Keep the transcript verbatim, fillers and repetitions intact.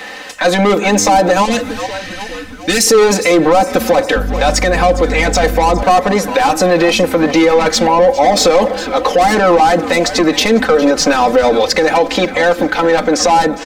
As we move inside the helmet, this is a breath deflector. That's going to help with anti-fog properties. That's an addition for the D L X model. Also, a quieter ride thanks to the chin curtain that's now available. It's going to help keep air from coming up inside